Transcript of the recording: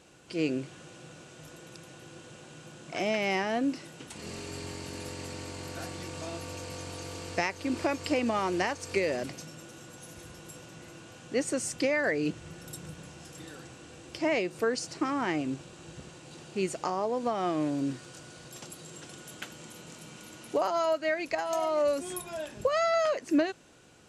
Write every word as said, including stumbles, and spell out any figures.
And vacuum pump came on. That's good. This is scary. Okay, first time. He's all alone. Whoa, there he goes. Whoa, it's moving.